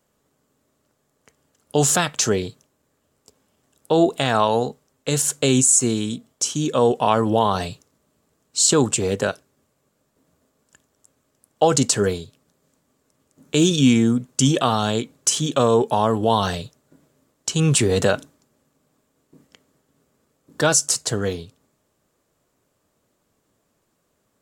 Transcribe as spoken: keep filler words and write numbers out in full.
Olfactory, O L F A C T O R Y, 嗅觉的。Auditory, A U D I T O R Y, 听觉的。Gustatory,